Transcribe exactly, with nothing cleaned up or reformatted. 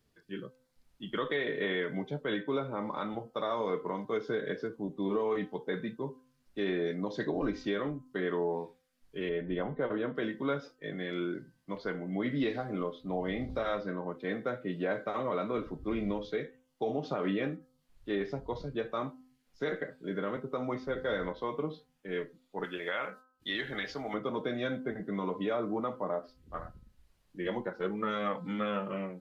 estilo. Y creo que eh, muchas películas han, han mostrado de pronto ese, ese futuro hipotético que no sé cómo lo hicieron, pero eh, digamos que habían películas en el, no sé, muy, muy viejas, en los noventas, en los ochentas, que ya estaban hablando del futuro y no sé cómo sabían que esas cosas ya están cerca, literalmente están muy cerca de nosotros eh, por llegar, y ellos en ese momento no tenían tecnología alguna para, para digamos que hacer una, una